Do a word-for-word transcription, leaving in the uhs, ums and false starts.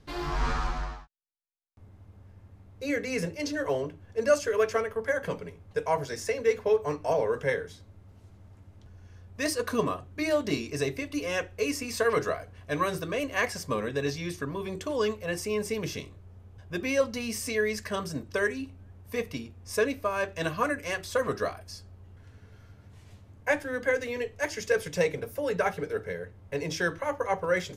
E R D is an engineer-owned industrial electronic repair company that offers a same-day quote on all our repairs. This Okuma B L D is a fifty amp A C servo drive and runs the main axis motor that is used for moving tooling in a C N C machine. The B L D series comes in thirty, fifty, seventy-five, and one hundred amp servo drives. After we repair the unit, extra steps are taken to fully document the repair and ensure proper operation